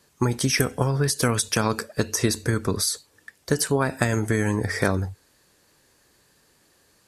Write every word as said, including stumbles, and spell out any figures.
My teacher always throws chalk at his pupils. That's why I am wearing a helmet.